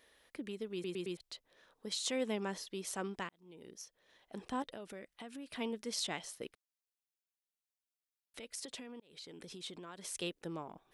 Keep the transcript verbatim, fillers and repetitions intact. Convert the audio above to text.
could be the reason. Was sure there must be some bad news, and thought over every kind of distress that fixed determination that he should not escape them all.